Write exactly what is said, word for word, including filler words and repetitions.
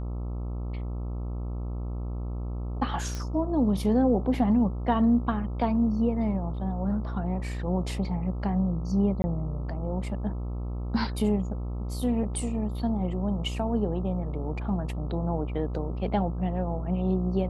咋说呢？我觉得我不喜欢那种干巴、干噎的那种酸菜，我很讨厌食物吃起来是干的噎的那种感觉。我选得就是说，就是就是酸奶，如果你稍微有一点点流畅的程度，那我觉得都 OK。但我不喜欢那种完全噎